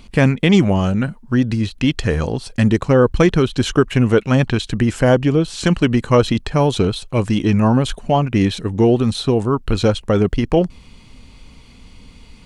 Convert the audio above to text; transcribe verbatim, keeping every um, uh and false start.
Can anyone read these details and declare Plato's description of Atlantis to be fabulous simply because he tells us of the enormous quantities of gold and silver possessed by the people?